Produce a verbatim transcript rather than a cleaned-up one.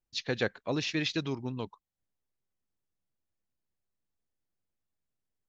çıkacak. Alışverişte durgunluk.